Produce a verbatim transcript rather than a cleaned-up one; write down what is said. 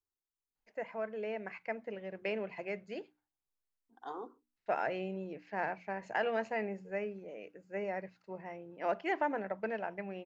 حوار اللي هي محكمة الغربان والحاجات دي. اه ف يعني ف... فاسأله مثلا ازاي ازاي عرفتوها يعني، او اكيد أنا فاهمة ان ربنا اللي علمه يعني،